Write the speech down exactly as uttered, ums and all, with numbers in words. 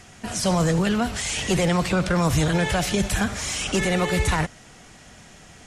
Somos de Huelva y tenemos que promocionar nuestra fiesta y tenemos que estar